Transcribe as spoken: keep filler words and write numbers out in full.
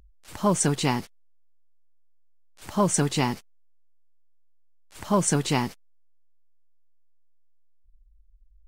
Pulsojet. Pulsojet. Pulsojet.